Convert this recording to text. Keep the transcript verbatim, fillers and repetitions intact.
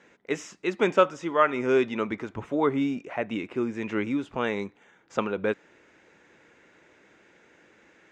it's it's been tough to see Rodney Hood, you know, because before he had the Achilles injury, he was playing some of the best